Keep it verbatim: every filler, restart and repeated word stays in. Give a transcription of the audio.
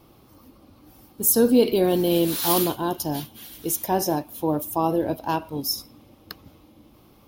The Soviet-era name Alma-Ata is Kazakh for "father of apples".